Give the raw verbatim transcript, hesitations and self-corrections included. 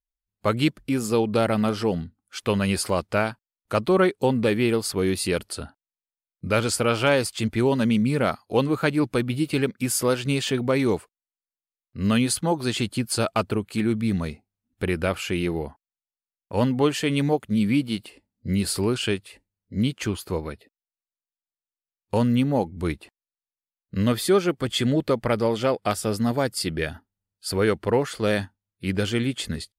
Погиб из-за удара ножом, что нанесла та, которой он доверил свое сердце. Даже сражаясь с чемпионами мира, он выходил победителем из сложнейших боев, но не смог защититься от руки любимой, предавшей его. Он больше не мог ни видеть, ни слышать, ни чувствовать. Он не мог быть. Но все же почему-то продолжал осознавать себя, свое прошлое и даже личность.